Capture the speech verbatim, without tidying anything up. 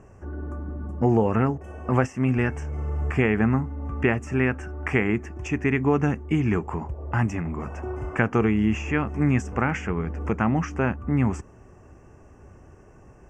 Лорел – восемь лет, Кевину – пять лет, Кейт – четыре года и Люку – один год, которые еще не спрашивают, потому что не успели.